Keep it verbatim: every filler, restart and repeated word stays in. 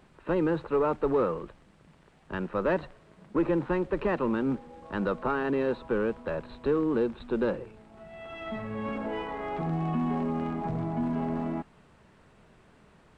famous throughout the world. And for that, we can thank the cattlemen and the pioneer spirit that still lives today.